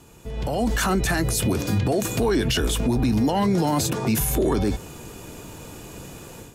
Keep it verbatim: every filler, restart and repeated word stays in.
All contacts with both Voyagers will be long lost before they